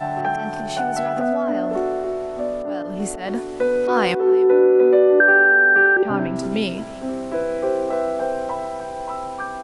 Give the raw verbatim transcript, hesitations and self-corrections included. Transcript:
and she was rather wild. Well, he said, I'm charming to me.